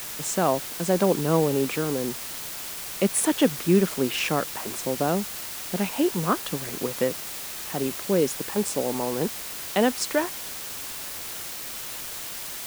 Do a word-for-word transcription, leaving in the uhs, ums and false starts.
myself, as I don't know any German. It's such a beautifully sharp pencil, though, that I hate not to write with it. How do you poise the pencil a moment and abstract